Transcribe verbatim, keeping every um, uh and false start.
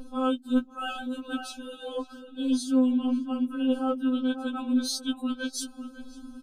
Good brand and material, is your number, I'm very happy that I can only stick with it.